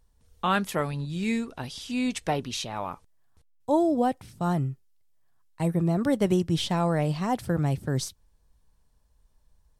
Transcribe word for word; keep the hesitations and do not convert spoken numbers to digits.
I'm throwing you a huge baby shower. Oh, what fun. I remember the baby shower I had for my first